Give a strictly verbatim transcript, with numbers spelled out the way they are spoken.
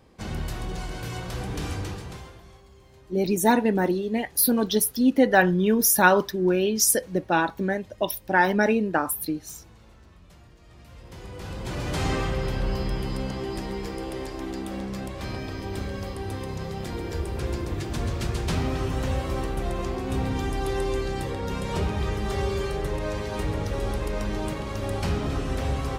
Le riserve marine sono gestite dal New South Wales Department of Primary Industries.